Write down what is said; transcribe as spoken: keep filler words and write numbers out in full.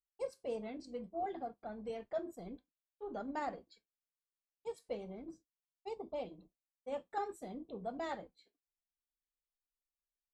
His parents withhold her con their consent to the marriage. His parents withheld their consent to the marriage.